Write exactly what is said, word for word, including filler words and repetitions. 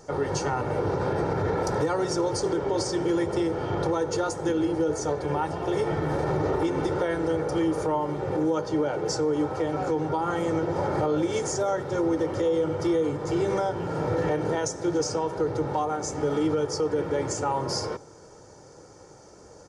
every channel. There is also the possibility to adjust the levels automatically, independently from what you have. So you can combine a Lizard with a K M T eighteen and ask to the software to balance the levels so that they sound